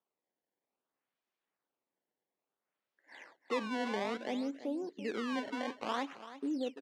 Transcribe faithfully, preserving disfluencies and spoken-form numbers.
Did you learn anything? The Englishman asked, eager